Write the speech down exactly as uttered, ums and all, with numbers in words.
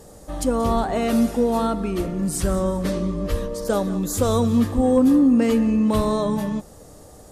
Cho em qua biển rộng, dòng sông cuốn mênh mông.